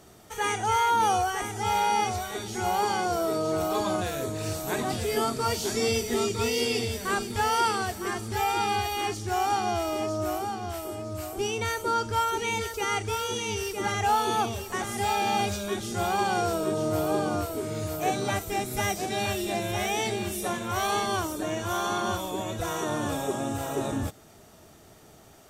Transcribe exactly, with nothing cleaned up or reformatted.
دینمو کامل کردی برا اصلش رو علت سجده انسان ها به آدم